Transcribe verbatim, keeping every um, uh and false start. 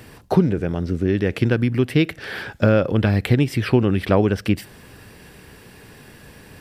Kunde, wenn man so will, der Kinderbibliothek. Und daher kenne ich sie schon und ich glaube, das geht